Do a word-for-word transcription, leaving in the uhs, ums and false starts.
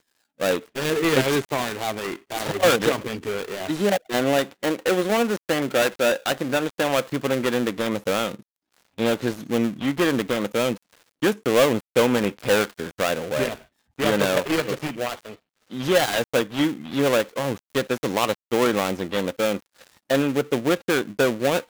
Like, and, yeah, it's hard how they, how they hard, jump into it, yeah. Yeah, and like, and it was one of the same gripes that I can understand why people didn't get into Game of Thrones. You know, because when you get into Game of Thrones, you're throwing so many characters right away. Yeah. You, you have know, to, you have to keep watching. Yeah, it's like you, you're like, oh shit, there's a lot of storylines in Game of Thrones. And with The Witcher, the one,